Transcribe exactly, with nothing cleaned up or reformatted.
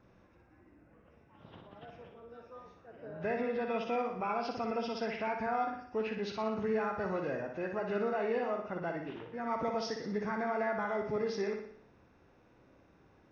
देख लीजिए दोस्तों, बारह सौ पंद्रह सौ से स्टार्ट है और कुछ डिस्काउंट भी यहाँ पे हो जाएगा, तो एक बार जरूर आइए और खरीदारी कीजिए। हम आप लोग को दिखाने वाले हैं भागलपुरी सिल्क।